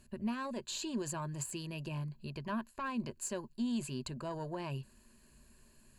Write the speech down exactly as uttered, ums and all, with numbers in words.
But now that she was on the scene again, he did not find it so easy to go away.